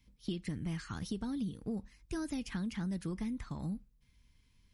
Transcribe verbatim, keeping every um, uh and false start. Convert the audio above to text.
已准备好一包礼物，吊在长长的竹竿头。